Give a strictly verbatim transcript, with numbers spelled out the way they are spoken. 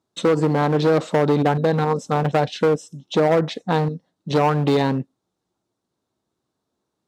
He was the manager for the London arms manufacturers George and John Deane.